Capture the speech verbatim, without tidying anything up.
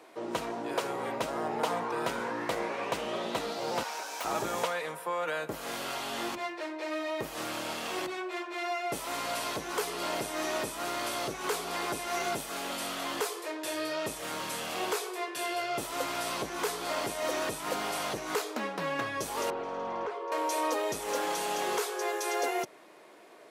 Yeah, we not, not there. I've been waiting for that.